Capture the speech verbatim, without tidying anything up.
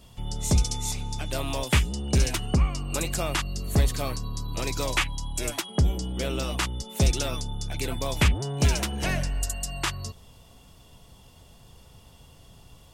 See, see, I done most, yeah. Money come, French come, money go, yeah. Real love, fake love, I get them both, yeah.